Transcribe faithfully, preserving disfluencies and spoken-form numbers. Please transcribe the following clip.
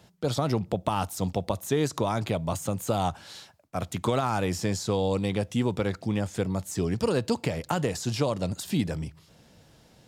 personaggio un po' pazzo, un po' pazzesco, anche abbastanza particolare in senso negativo per alcune affermazioni. Però ho detto ok, adesso Jordan sfidami,